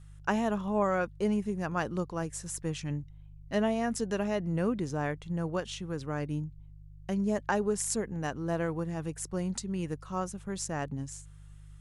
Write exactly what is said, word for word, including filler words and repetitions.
I had a horror of anything that might look like suspicion, and I answered that I had no desire to know what she was writing, and yet I was certain that letter would have explained to me the cause of her sadness.